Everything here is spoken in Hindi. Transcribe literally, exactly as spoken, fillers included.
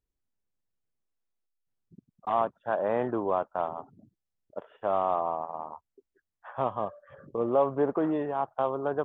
अच्छा, एंड हुआ था। अच्छा। हाँ, मतलब मेरे को ये याद था, मतलब जब